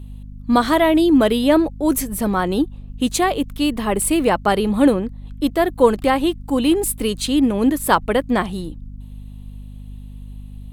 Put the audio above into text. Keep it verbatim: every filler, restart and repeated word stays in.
महाराणी मरियम उझ झमानी हिच्याइतकी धाडसी व्यापारी म्हणून इतर कोणत्याही कुलीन स्त्रीची नोंद सापडत नाही.